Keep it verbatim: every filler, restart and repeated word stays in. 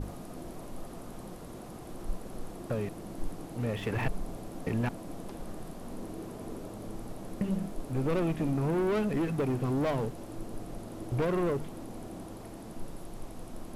طيب ماشي الحق اللعب لدرجة ان هو يقدر يطلعه بره